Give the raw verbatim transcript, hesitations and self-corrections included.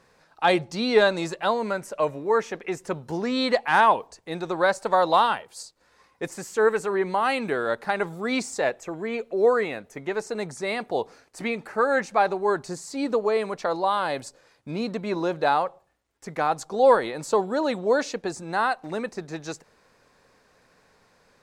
idea and these elements of worship is to bleed out into the rest of our lives. It's to serve as a reminder, a kind of reset, to reorient, to give us an example, to be encouraged by the Word, to see the way in which our lives need to be lived out to God's glory. And so really worship is not limited to just